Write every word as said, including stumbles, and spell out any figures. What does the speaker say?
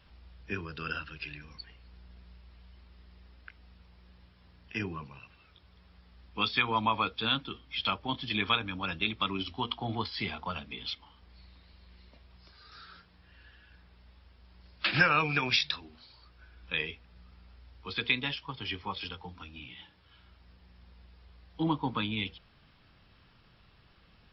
Eu adorava aquele homem. Eu o amava. Você o amava tanto que está a ponto de levar a memória dele para o esgoto com você agora mesmo. Não, não estou. Ei, você tem dez cotas de votos da companhia. Uma companhia que